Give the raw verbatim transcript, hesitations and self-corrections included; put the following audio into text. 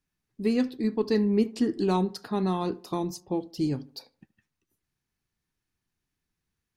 Wird über den Mittellandkanal transportiert.